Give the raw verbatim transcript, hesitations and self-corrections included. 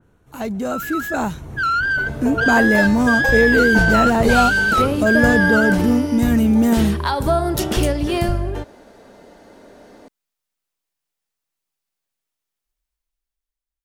Àjọ FIFA ń palẹ̀mọ́ eré ìdárayá ọlọ́dọọdún mẹ́rin mẹ́rin. I want to kill you.